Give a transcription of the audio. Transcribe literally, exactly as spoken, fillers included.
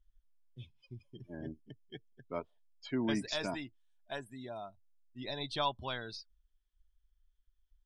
And about two weeks as, as the as the uh, the N H L players